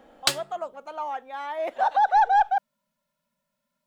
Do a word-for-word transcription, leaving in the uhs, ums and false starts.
เอาก็ตลกมาตลอดไง